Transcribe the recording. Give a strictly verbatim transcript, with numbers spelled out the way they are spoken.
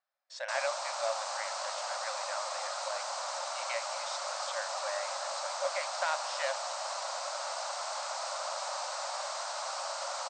So I don't do well with transition. I really don't. It's like you get used to a certain way, and it's like, okay, stop, shift.